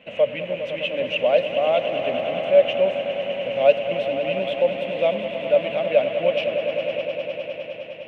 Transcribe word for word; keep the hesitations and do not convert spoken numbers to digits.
Verbindung zwischen dem Schweißdraht und dem Grundwerkstoff, das heißt Plus und Minus kommen zusammen und damit haben wir einen Kurzschluss.